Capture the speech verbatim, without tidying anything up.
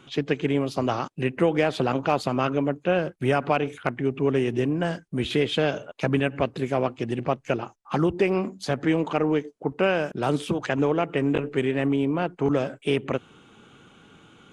සිත කිරීම සඳහා ලිට්‍රෝ ගෑස් ලංකා සමාගමට ව්‍යාපාරික කටයුතු වල යෙදෙන්න විශේෂ කැබිනට් පත්‍රිකාවක් ඉදිරිපත් කළා. අලුතෙන් සැපයුම් කරුවෙකුට ලන්සු කැඳවලා ටෙන්ඩර් පිරිනැමීම තුල ඒ